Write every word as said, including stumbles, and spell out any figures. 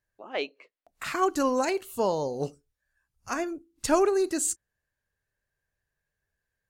like. How delightful! I'm totally dis-